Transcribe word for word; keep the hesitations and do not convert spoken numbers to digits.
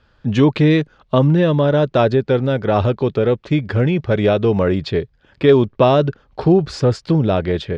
જો કે, અમને અમારા તાજેતરના ગ્રાહકો તરફથી ઘણી ફરિયાદો મળી છે કે ઉત્પાદ ખૂબ સસ્તું લાગે છે.